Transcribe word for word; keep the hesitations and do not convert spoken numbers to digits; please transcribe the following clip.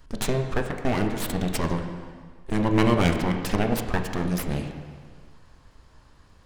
The two perfectly understood each other, and a minute after, Tina was perched on his knee.